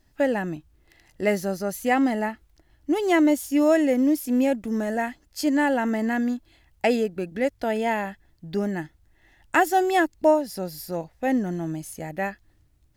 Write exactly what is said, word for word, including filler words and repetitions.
ƒe lãme. Le zɔzɔ sia me la, nunyamewo le nu si míeɖu me la tsina lãme na mí eye gbegblẽtɔ ya dona. Azɔ míakpɔ zɔzɔ ƒe nɔnɔme sia ɖa.